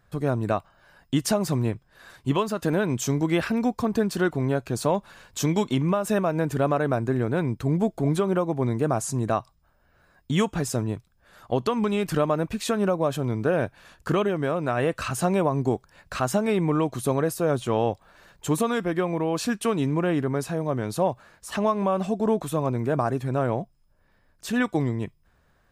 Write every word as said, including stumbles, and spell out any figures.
소개합니다. 이창섭님, 이번 사태는 중국이 한국 컨텐츠를 공략해서 중국 입맛에 맞는 드라마를 만들려는 동북공정이라고 보는 게 맞습니다. 이오팔삼님, 어떤 분이 드라마는 픽션이라고 하셨는데 그러려면 아예 가상의 왕국, 가상의 인물로 구성을 했어야죠. 조선을 배경으로 실존 인물의 이름을 사용하면서 상황만 허구로 구성하는 게 말이 되나요? 칠육공육님,